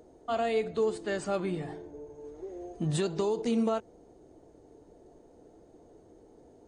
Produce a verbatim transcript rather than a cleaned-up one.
हमारा एक दोस्त ऐसा भी है जो दो तीन बार